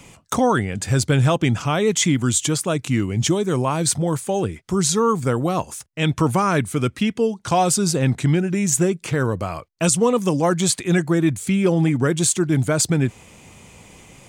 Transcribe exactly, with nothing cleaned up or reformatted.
Corient has been helping high achievers just like you enjoy their lives more fully, preserve their wealth, and provide for the people, causes, and communities they care about. As one of the largest integrated fee-only registered investment